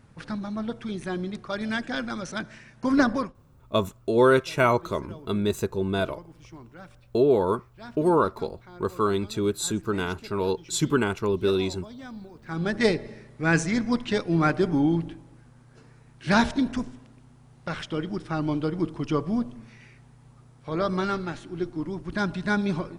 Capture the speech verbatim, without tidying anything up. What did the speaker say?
گفتم من والا تو این زمینی کاری نکردم مثلا. گفتم برو. Of orichalcum, a mythical metal, or oracle, referring to its supernatural supernatural abilities. And وزیر بود که اومده بود، رفتیم تو بخشداری بود، فرمانداری بود، کجا بود؟ حالا منم مسئول گروه بودم، دیدم